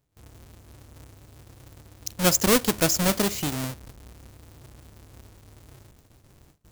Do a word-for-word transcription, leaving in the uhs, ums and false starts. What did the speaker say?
настройки просмотра фильма